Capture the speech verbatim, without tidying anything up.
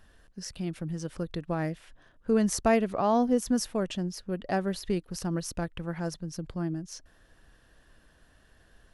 This came from his afflicted wife, who, in spite of all his misfortunes, would ever speak with some respect of her husband's employments.